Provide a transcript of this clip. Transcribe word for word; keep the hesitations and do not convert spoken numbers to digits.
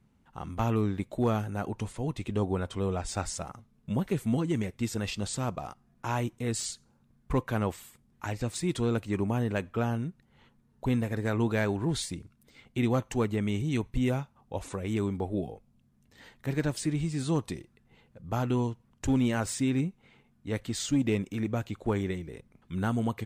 ambalo lilikuwa na utofauti kidogo na toleo la sasa. Mwaka elfu moja mia tisa ishirini na saba I S Prokhanov alitafsiri toleo la Kijerumani la Glan kwenda katika lugha ya Urusi ili watu wa jamii hiyo pia wafurahie wimbo huo. Katika tafsiri hizi zote bado tuni ya asili ya Kisweden ilibaki kuwa ile ile. Mnamo mwaka